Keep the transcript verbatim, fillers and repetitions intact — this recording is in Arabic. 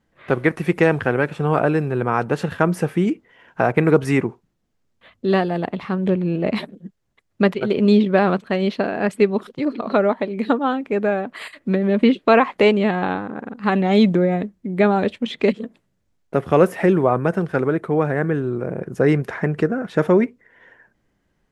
طب جبت فيه كام؟ خلي بالك عشان هو قال ان اللي ما عداش الخمسة فيه اكنه جاب زيرو. لا لا لا، الحمد لله. ما تقلقنيش بقى، ما تخلينيش اسيب اختي واروح الجامعة كده. م- ما فيش فرح تاني ه- هنعيده يعني، الجامعة مش مشكلة. طب خلاص حلو. عامة خلي بالك هو هيعمل آه، زي امتحان كده شفوي.